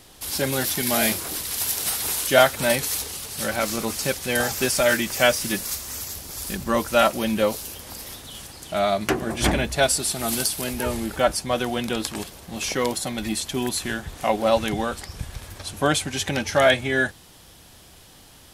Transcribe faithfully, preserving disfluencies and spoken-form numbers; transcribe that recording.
Similar to my jackknife, where I have a little tip there. This I already tested it. It broke that window. Um, we're just going to test this one on this window, and we've got some other windows. We'll, we'll show some of these tools here, how well they work. So first we're just going to try here